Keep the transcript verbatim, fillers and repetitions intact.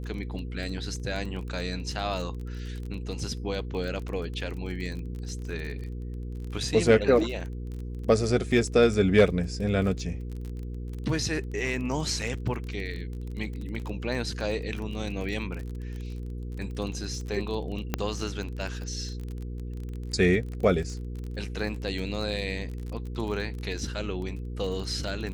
que mi cumpleaños este año cae en sábado, entonces voy a poder aprovechar muy bien este, pues sí, o sea el día. Vas a hacer fiesta desde el viernes en la noche. Pues eh, eh, no sé, porque mi, mi cumpleaños cae el uno de noviembre, entonces tengo un, dos desventajas. Sí, ¿cuáles? El treinta y uno de octubre, que es Halloween, todos salen.